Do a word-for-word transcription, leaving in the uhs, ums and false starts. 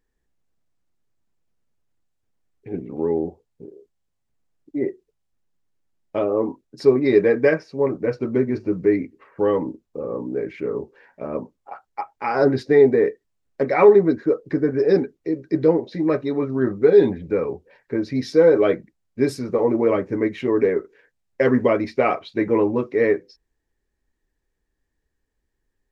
his role. Yeah. Um, so yeah, that that's one that's the biggest debate from um that show. Um, I, I understand that. Like, I don't even because at the end it, it don't seem like it was revenge though, because he said like this is the only way like to make sure that everybody stops. They're gonna look at